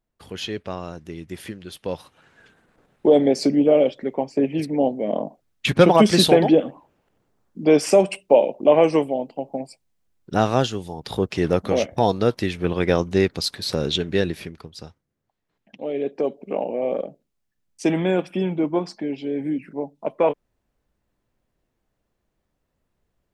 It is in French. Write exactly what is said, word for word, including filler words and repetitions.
accroché par des, des films de sport. Ouais, mais celui-là, là, je te le conseille vivement. Ben, Tu peux me surtout rappeler si son t'aimes nom? bien. De Southpaw, La rage au ventre en français. La rage au ventre. Ok, d'accord. Je Ouais. prends en note et je vais le regarder parce que ça, j'aime bien les films comme ça. Ouais, il est top. Genre, euh, c'est le meilleur film de boxe que j'ai vu, tu vois. À part